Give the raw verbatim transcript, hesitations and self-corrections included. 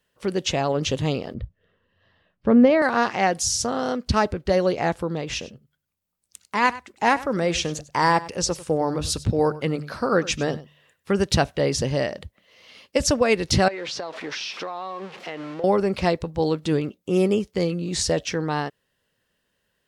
for the challenge at hand. From there, I add some type of daily affirmation. Act, affirmations act as a form of support and encouragement for the tough days ahead. It's a way to tell yourself you're strong and more than capable of doing anything you set your mind.